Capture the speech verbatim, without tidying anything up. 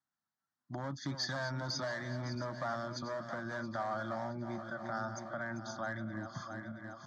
Both fixed and sliding window panels were present along with a transparent sliding roof.